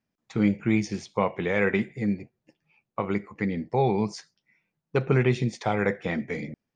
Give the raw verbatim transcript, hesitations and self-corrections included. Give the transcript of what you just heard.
To increase his popularity in the public opinion polls, the politician started a campaign.